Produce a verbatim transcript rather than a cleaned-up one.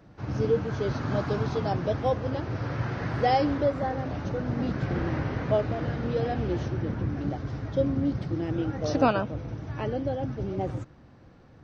زیر دوشش موتور میشینم بقابونم زنگ بزنم چون میتونم کارمانم میارم نشونتون میدم چون میتونم این کار چی کنم؟ الان دارم به